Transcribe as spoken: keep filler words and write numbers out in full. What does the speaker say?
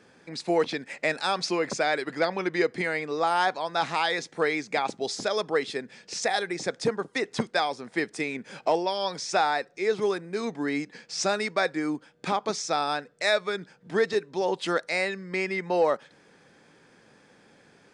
James Fortune, and I'm so excited because I'm going to be appearing live on the Highest Praise Gospel Celebration Saturday, September fifth, two thousand fifteen, alongside Israel and New Breed, Sonny Badu, Papa San, Evan, Bridget Blocher, and many more.